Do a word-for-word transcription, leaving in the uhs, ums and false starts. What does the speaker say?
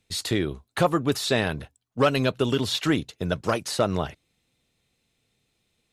too, covered with sand, running up the little street in the bright sunlight.